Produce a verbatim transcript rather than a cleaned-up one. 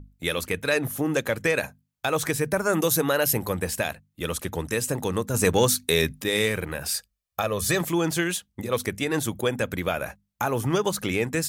y a los que traen funda cartera, a los que se tardan dos semanas en contestar y a los que contestan con notas de voz eternas, a los influencers y a los que tienen su cuenta privada, a los nuevos clientes